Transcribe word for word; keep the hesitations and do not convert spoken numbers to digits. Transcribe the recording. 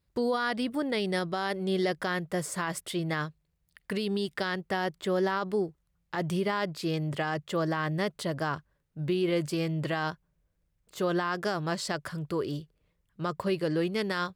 ꯄꯨꯋꯥꯔꯤꯕꯨ ꯅꯩꯅꯕ ꯅꯤꯂꯀꯥꯟꯇ ꯁꯥꯁꯇ꯭ꯔꯤꯅ ꯀ꯭ꯔꯤꯃꯤꯀꯥꯟꯇ ꯆꯣꯂꯕꯨ ꯑꯙꯤꯔꯥꯖꯦꯟꯗ꯭ꯔ ꯆꯣꯂ ꯅꯠꯇ꯭ꯔꯒ ꯕꯤꯔꯔꯖꯦꯟꯗ꯭ꯔ ꯆꯣꯂꯒ ꯃꯁꯛ ꯈꯪꯗꯣꯛꯏ, ꯃꯈꯣꯏꯒ ꯂꯣꯏꯅꯅ